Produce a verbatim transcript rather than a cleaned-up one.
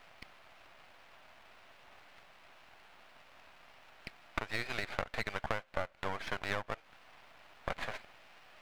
Because usually for taking the correct back door should be open.